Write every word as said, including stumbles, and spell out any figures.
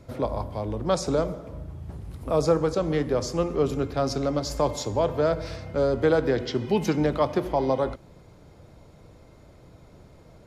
aparılır. Məsələn, Azərbaycan mediasının özünü tənzimləmə statusu var və e, belə deyək ki, bu cür negativ hallara